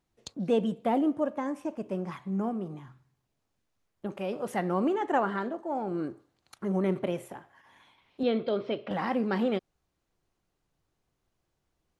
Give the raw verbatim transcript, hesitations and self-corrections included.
de vital importancia que tengas nómina. ¿Ok? O sea, nómina trabajando con, en una empresa. Y entonces, claro, imagínense.